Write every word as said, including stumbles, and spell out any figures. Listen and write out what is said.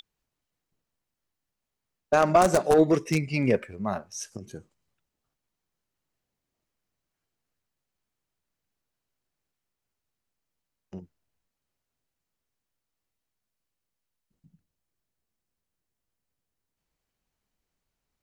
Ben bazen overthinking yapıyorum abi. Sıkıntı yok. Hı.